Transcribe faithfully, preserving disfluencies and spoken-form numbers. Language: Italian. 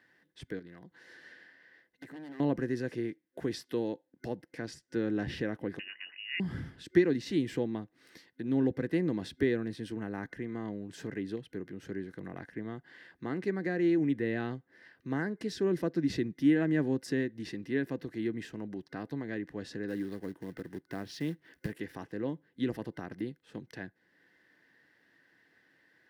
spero di no. E quindi non ho la pretesa che questo podcast lascerà qualcosa. Spero di sì, insomma, non lo pretendo, ma spero, nel senso una lacrima, un sorriso, spero più un sorriso che una lacrima, ma anche magari un'idea, ma anche solo il fatto di sentire la mia voce, di sentire il fatto che io mi sono buttato, magari può essere d'aiuto a qualcuno per buttarsi, perché fatelo, io l'ho fatto tardi, so, cioè,